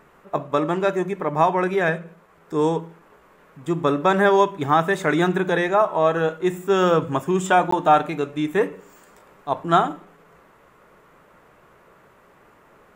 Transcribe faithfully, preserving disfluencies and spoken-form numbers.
अब बलबन का क्योंकि प्रभाव बढ़ गया है तो जो बलबन है वो यहाँ से षड्यंत्र करेगा और इस मसूद शाह को उतार के गद्दी से अपना